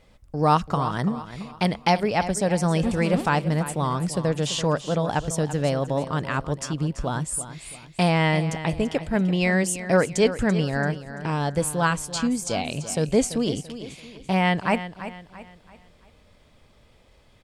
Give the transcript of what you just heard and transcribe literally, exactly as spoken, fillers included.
rock on. rock on. And every episode every is only three to five minutes long. So they're just short little episodes available on Apple T V Plus. And I think it premieres, or it did premiere uh, this last Tuesday. So this week. And I...